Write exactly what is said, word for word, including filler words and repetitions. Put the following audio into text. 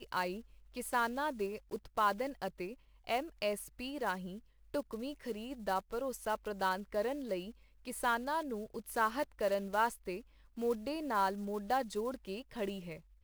ਆਈ ਕਿਸਾਨਾਂ ਦੇ ਉਤਪਾਦਨ ਅਤੇ ਐੱਮ ਐੱਸ ਪੀ ਰਾਹੀਂ ਢੁਕਵੀਂ ਖ਼ਰੀਦ ਦਾ ਭਰੋਸਾ ਪ੍ਰਦਾਨ ਕਰਨ ਲਈ ਕਿਸਾਨਾਂ ਨੂੰ ਉਤਸ਼ਾਹਤ ਕਰਨ ਵਾਸਤੇ ਮੋਢੇ ਨਾਲ ਮੋਢਾ ਜੋੜ ਕੇ ਖੜ੍ਹੀ ਹੈ।